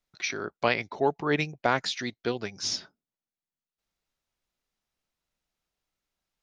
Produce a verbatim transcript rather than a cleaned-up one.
structure by incorporating backstreet buildings.